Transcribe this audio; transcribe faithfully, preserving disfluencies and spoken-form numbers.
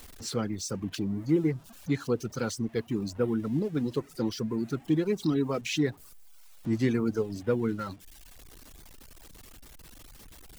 сварить события недели. Их в этот раз накопилось довольно много, не только потому, что был этот перерыв, но и вообще неделя выдалась довольно